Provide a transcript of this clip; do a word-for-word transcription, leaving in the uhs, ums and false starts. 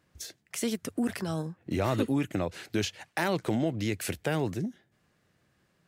Ik zeg het, de oerknal. Ja, de oerknal. Dus elke mop die ik vertelde,